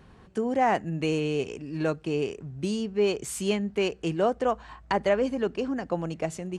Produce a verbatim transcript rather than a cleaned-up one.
De lo que vive, siente el otro a través de lo que es una comunicación